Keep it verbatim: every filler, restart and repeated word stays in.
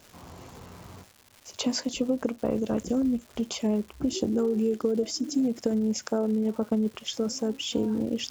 Сейчас хочу в игры поиграть, а он не включает. Пишет: долгие годы в сети никто не искал меня, пока не пришло сообщение. И